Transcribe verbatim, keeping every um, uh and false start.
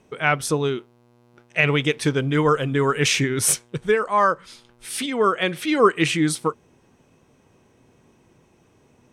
absolute, and we get to the newer and newer issues, there are fewer and fewer issues for